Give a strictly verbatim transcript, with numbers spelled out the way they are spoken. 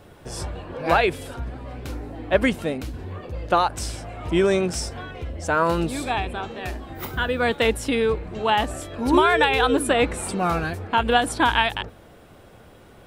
Life. Everything. Thoughts, feelings, sounds. You guys out there. Happy birthday to Wes. Tomorrow night on the sixth. Tomorrow night. Have the best time. I, I